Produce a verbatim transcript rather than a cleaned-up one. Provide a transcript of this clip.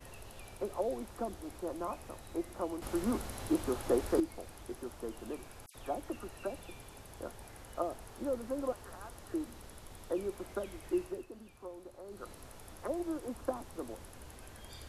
It always comes, you can't not know. It's coming for you if you'll stay faithful, if you'll stay committed. That's the perspective. Yeah. Uh, you know, the thing about your attitude and your perspective is they can be prone to anger. Anger is fashionable.